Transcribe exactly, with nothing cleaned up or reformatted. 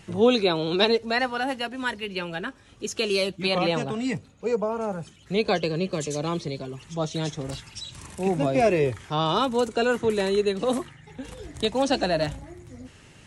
भूल गया हूँ, मैंने मैंने बोला था जब भी मार्केट जाऊंगा ना इसके लिए एक पेड़ ले आऊंगा। तो नहीं है वो, ये बाहर आ रहा है। नहीं काटेगा नहीं काटेगा, आराम से निकालो, बस यहाँ छोड़ो। ओ भाई, हाँ बहुत कलरफुल है ये, देखो ये कौन सा कलर है?